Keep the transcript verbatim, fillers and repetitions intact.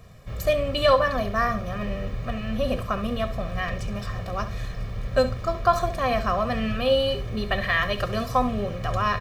เส้นเบี้ยวบ้างอะไรบ้างเนี้ยมันมันให้เห็นความไม่เนียบของงานใช่ไหมคะแต่ว่าเออก็ก็เข้าใจอะค่ะว่ามันไม่มีปัญหาอะไรกับเรื่องข้อมูลแต่ว่า